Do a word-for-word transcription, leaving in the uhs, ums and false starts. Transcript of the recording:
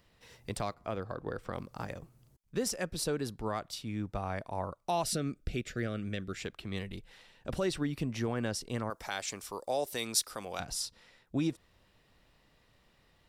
and talk other hardware from I O. This episode is brought to you by our awesome Patreon membership community, a place where you can join us in our passion for all things Chrome O S. We've